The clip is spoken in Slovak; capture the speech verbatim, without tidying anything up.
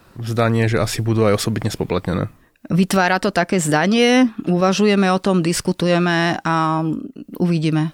zdanie, že asi budú aj osobitne spoplatnené. Vytvára to také zdanie, uvažujeme o tom, diskutujeme a uvidíme.